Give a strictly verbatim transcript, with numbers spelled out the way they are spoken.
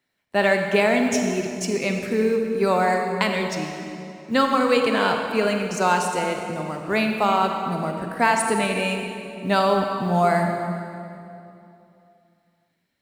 that are guaranteed to improve your energy. No more waking up feeling exhausted, no more brain fog, no more procrastinating, no more